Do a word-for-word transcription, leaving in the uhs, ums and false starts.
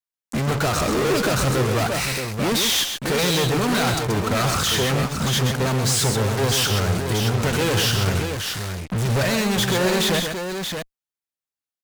אם לקחת, לא לקחת הלוואה. יש כאלה ולא מעט כל כך שהם מה שנקרא מסורבי אשראי, מנותרי אשראי. ובהם יש כאלה ש...